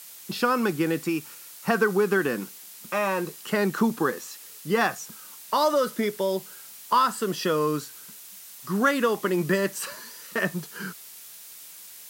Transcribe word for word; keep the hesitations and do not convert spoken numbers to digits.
Sean McGinnity, Heather Witherden, and Ken Kupris. Yes, all those people, awesome shows, great opening bits, and